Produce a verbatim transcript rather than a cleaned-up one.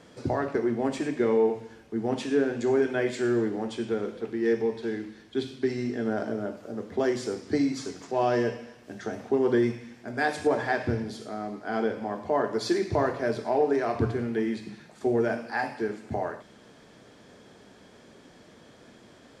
The park that we want you to go. We want you to enjoy the nature. We want you to, to be able to just be in a, in, a, in a place of peace and quiet and tranquility. And that's what happens um, out at Mar Park. The city park has all of the opportunities for that active park.